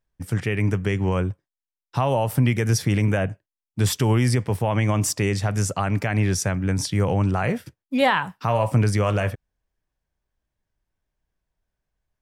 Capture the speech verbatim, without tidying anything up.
infiltrating the big world. How often do you get this feeling that the stories you're performing on stage have this uncanny resemblance to your own life? Yeah. How often does your life